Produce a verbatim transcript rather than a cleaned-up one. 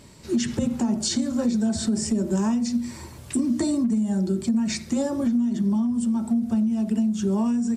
expectativas da sociedade, entendendo que nós temos nas mãos uma companhia grandiosa